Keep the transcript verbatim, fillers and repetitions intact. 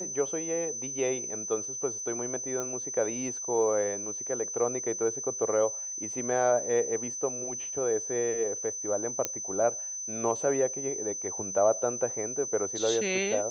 yo soy eh, D J, entonces pues estoy muy metido en música disco, en música electrónica y todo ese cotorreo, y sí me ha- he, he visto mucho de ese festival en particular. No sabía que, lle- de que juntaba tanta gente, pero sí lo había Sí. escuchado.